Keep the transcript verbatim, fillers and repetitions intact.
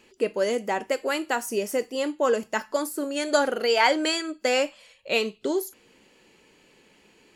que puedes darte cuenta si ese tiempo lo estás consumiendo realmente en tus